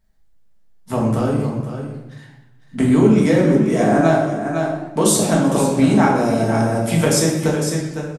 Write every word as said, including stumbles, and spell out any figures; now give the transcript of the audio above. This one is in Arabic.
فان دايك بيقول جامد يعني. انا بص احنا متربيين على على فيفا ستة.